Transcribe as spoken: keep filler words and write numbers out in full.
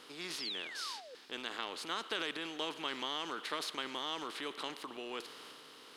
uneasiness in the house. Not that I didn't love my mom or trust my mom or feel comfortable with